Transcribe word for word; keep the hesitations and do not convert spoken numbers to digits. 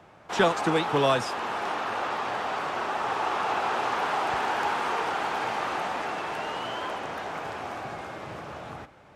Chance to equalise.